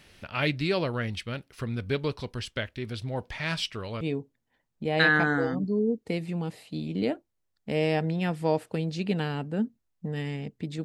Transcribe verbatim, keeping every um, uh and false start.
The ideal arrangement, from the biblical perspective, is more pastoral. Eu. E aí, acabando, teve uma filha. É, a minha avó ficou indignada, né? Pediu